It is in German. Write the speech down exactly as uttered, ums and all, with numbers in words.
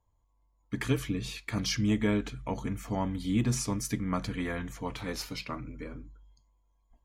Begrifflich kann Schmiergeld auch in Form jedes sonstigen materiellen Vorteils verstanden werden.